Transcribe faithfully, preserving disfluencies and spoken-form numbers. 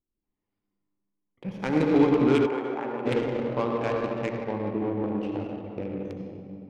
Das Angebot wird durch eine recht erfolgreiche Taekwondo-Mannschaft ergänzt.